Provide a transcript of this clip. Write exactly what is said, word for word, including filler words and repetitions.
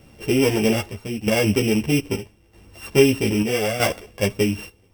Soon we're going to have to feed nine billion people, squeezing more out of these